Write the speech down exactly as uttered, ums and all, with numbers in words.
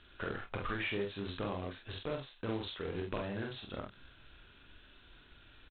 appreciates his dogs is best illustrated by an incident.